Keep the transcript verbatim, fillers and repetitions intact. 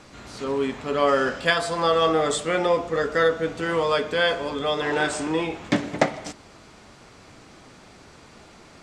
So we put our castle nut onto our spindle, put our cutter pin through, all like that, hold it on there nice and neat.